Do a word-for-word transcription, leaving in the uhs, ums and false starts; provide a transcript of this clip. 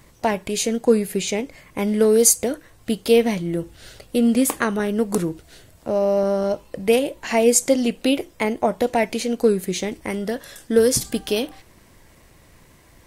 partition coefficient and lowest pK value in this amino group. Uh, the highest lipid and outer partition coefficient and the lowest pK